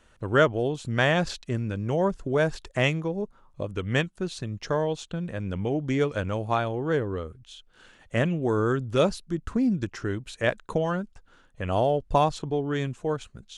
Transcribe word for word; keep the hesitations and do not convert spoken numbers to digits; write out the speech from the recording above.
The rebels massed in the northwest angle of the Memphis and Charleston and the Mobile and Ohio railroads, and were thus between the troops at Corinth and all possible reinforcements.